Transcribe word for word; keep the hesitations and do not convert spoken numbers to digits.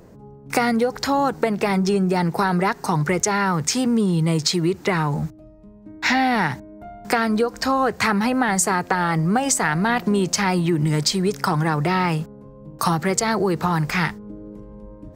การยกโทษเป็นการยืนยันความรักของพระเจ้าที่มีในชีวิตเรา ห้า. การยกโทษทำให้มารซาตานไม่สามารถมีชัยอยู่เหนือชีวิตของเราได้ขอพระเจ้าอวยพรค่ะ